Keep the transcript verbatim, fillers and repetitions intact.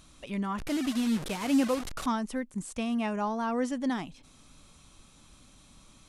But you're not going to begin gadding about to concerts and staying out all hours of the night.